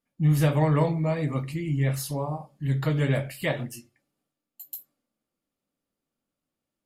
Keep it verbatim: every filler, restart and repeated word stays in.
Nous avons longuement évoqué hier soir le cas de la Picardie.